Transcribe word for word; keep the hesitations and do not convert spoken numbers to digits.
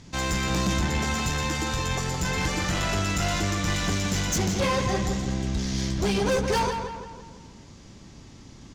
Together we will go.